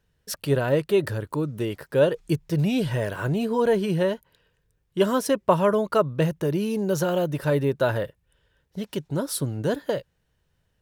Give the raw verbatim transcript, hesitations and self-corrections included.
इस किराये के घर को देख कर इतनी हैरानी हो रही है। यहाँ से पहाड़ों का बेहतरीन नज़ारा दिखाई देता है। ये कितना सुंदर है!